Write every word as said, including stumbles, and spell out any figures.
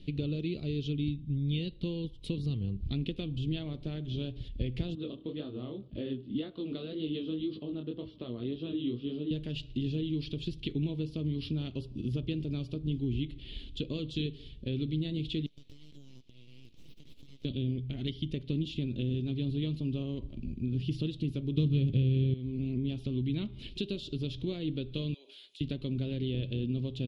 galerii, a jeżeli nie, to co w zamian? Ankieta brzmiała tak, że każdy odpowiadał, jaką galerię, jeżeli już ona by powstała, jeżeli już, jeżeli jakaś, jeżeli już te wszystkie umowy są już na, zapięte na ostatni guzik, czy, o, czy lubinianie chcieli architektonicznie nawiązującą do historycznej zabudowy miasta Lubina, czy też ze szkła i betonu, czyli taką galerię nowoczesną.